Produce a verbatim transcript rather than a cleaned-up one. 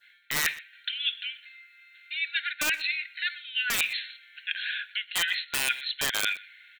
É tudo e, na verdade, é mais do que eu estava esperando.